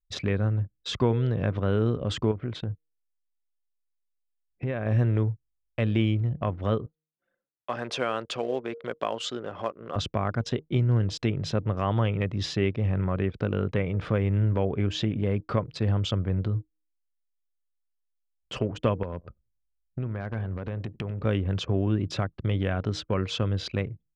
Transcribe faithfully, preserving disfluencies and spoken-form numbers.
sletterne, skummende af vrede og skuffelse. Her er han nu, alene og vred, og han tørrer en tåre væk med bagsiden af hånden og sparker til endnu en sten, så den rammer en af de sække, han måtte efterlade dagen forinden, hvor Euselia ikke kom til ham som ventet. Tro stopper op. Nu mærker han, hvordan det dunker i hans hoved i takt med hjertets voldsomme slag,